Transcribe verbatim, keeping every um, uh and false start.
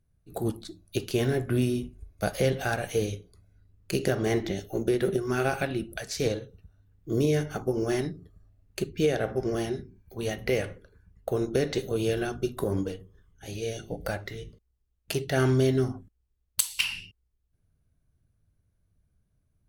kuc i kin adwi pa L R A ki gamente obedo i maka alip acel mia abongwen ki pyera abongwen wi adek kun bedi oyelo bi kombe aye okati ki tam meno.